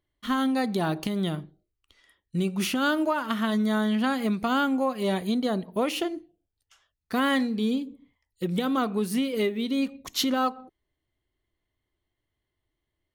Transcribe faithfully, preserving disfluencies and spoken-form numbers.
Ihanga rya Kenya nigushangwa aha nyanja mpango eya Indian Ocean kandi ebyamaguzi ebirikukira